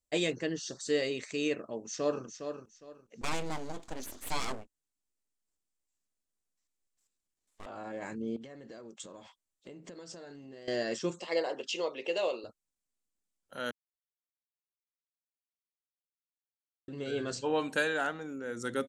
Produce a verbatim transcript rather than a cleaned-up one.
ايا كان الشخصيه ايه، خير او شر شر شر دايما متقن الشخصيه قوي. يعني جامد قوي بصراحه. انت مثلا آه، شفت حاجه لالباتشينو قبل كده ولا؟ آه، فيلم ايه مثلا؟ هو متهيألي عامل ذا جاد